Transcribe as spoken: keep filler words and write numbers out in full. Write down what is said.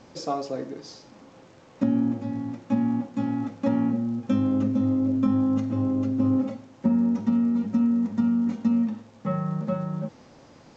It sounds like this.